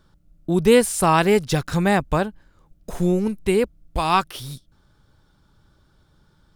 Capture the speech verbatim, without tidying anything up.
उ'दे सारे जखमै पर खून ते पाक ही।